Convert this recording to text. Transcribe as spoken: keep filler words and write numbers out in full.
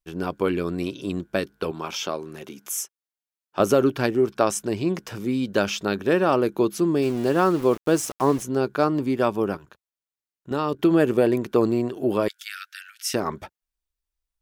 Նապոլեոնի ինպետտո մարշալներից։ հազար ութ հարյուր տասնհինգ թվի դաշնագրերը ալեկոծում էին նրան որպես անձնական վիրավորանք։ Նա ատում էր Վելինգտոնին ուղղակի ատելությամբ։